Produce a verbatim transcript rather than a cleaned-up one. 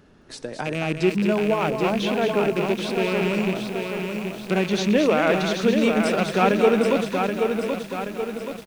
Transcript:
I, I didn't know why. Why should I go to the bookstore and leave? But I just knew. I just couldn't even say, I've got to go to the book. Got to go to the book. Got to go to the book.